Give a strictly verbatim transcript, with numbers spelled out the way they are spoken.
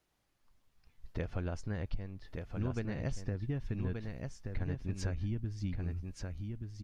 Der Verlassene erkennt, der Verlassene nur wenn er Esther wiederfindet, kann er den Zahir besiegen.